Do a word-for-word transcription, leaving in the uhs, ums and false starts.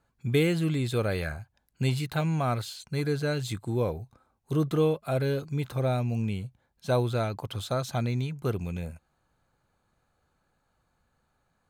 बे जुलि जराया नैजिथाम मार्च नैरोजा जिगु आव रुद्र आरो मिथरा मुंनि जावजा गथ'सा सानैनि बोर मोनो।